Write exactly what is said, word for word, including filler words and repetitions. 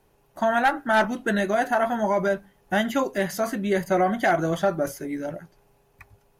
کاملا مربوط به نگاه طرف مقابل و اینکه او احساس بی احترامی کرده باشد بستگی دارد.